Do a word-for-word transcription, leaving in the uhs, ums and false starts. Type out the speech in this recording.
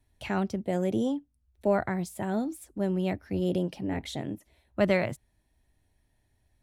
accountability for ourselves when we are creating connections, whether it's